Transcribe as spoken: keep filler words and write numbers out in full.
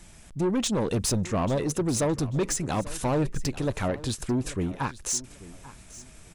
The original Ibsen drama is the result of mixing up five particular characters through three acts.